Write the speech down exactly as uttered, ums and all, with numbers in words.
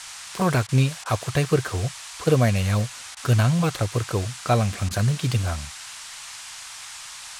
प्रडाक्टनि आखुथायफोरखौ फोरमायनायाव गोनां बाथ्राफोरखौ गालांफ्लांजानो गिदों आं।